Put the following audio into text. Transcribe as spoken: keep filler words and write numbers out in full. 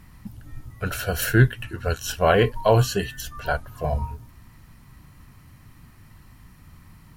Und verfügt über zwei Aussichtsplattformen.